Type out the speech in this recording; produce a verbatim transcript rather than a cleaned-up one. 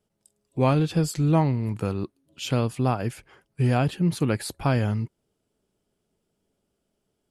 While it has long the shelf life, the items will expire.